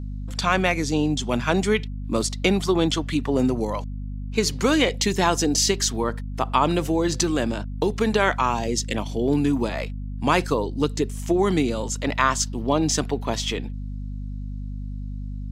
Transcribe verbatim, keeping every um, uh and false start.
Time magazine's one hundred Most Influential People in the World. His brilliant two thousand six work, The Omnivore's Dilemma, opened our eyes in a whole new way. Michael looked at four meals and asked one simple question: